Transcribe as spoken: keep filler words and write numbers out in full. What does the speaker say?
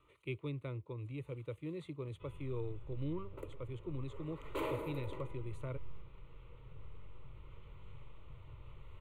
que cuentan con diez habitaciones y con espacio común, espacios comunes como cocina, espacio de estar